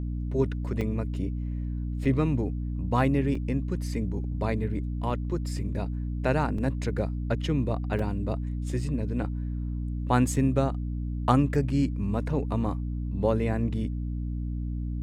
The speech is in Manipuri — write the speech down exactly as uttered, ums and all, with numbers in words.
ꯄꯣꯠ ꯈꯨꯗꯤꯡꯃꯛꯀꯤ ꯐꯤꯚꯝꯕꯨ ꯕꯥꯏꯅꯔꯤ ꯏꯟꯄꯨꯠꯁꯤꯡꯕꯨ ꯕꯥꯏꯅꯔꯤ ꯑꯥꯎꯠꯄꯨꯠꯁꯤꯡꯗ ꯇꯔꯥ ꯅꯠꯇ꯭ꯔꯒ ꯑꯆꯨꯝꯕ ꯑꯔꯥꯟꯕ ꯁꯤꯖꯤꯟꯅꯗꯨꯅ ꯄꯥꯟꯁꯤꯟꯕ ꯑꯪꯀꯒꯤ ꯃꯊꯧ ꯑꯃ ꯕꯣꯂꯤꯌꯟꯒꯤ